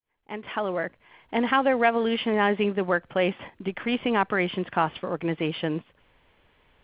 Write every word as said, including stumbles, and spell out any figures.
and telework, and how they're revolutionizing the workplace, decreasing operations costs for organizations.